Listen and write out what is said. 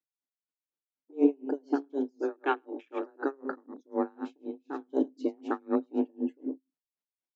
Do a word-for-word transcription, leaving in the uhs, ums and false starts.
命令各乡镇所有干部守在各路口阻拦市民上镇，减少游行人数。